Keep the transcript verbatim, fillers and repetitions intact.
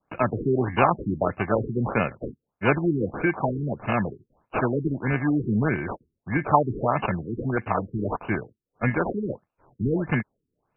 episode is brought to you by Progressive Insurance. Whether you have true crime or comedy, celebrity interviews and news, you call the shots and listen to your podcast too. And guess what? Now you can